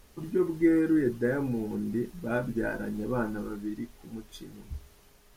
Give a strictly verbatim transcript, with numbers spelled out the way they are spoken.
buryo bweruye Diamond babyaranye abana babiri kumuca inyuma.